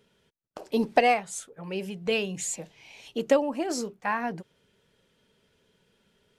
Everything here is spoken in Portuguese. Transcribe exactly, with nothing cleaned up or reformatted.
impresso, é uma evidência. Então, o resultado